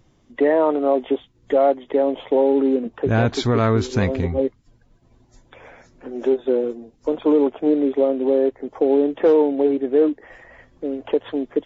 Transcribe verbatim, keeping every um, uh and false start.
down, and I'll just dodge down slowly and pick That's up what I was thinking. And there's a bunch of little communities along the way I can pull into and wait it out and catch some pitch